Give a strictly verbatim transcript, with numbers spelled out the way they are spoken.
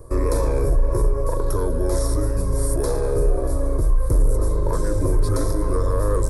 I got one thing for. I get more change in the house.